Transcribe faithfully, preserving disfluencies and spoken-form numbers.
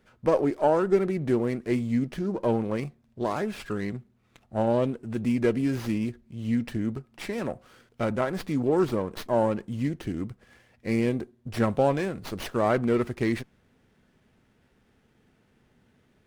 But we are going to be doing a YouTube-only live stream on the D W Z YouTube channel. Uh, Dynasty Warzone on YouTube, and jump on in, subscribe, notification.